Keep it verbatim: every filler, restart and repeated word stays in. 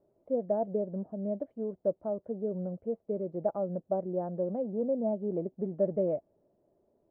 Serdar Berdimuhamedov ýurtda paýta ýygynyň pes derejede alynıp barylýandygyna ýene nägilelik bildirdi.